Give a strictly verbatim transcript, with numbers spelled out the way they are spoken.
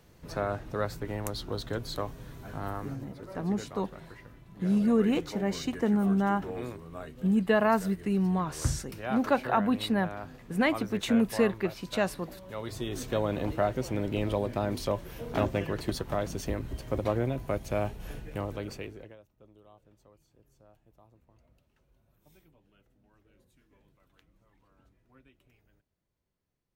Потому что ее речь рассчитана на недоразвитые массы. Ну, как обычно, знаете, почему церковь сейчас вот...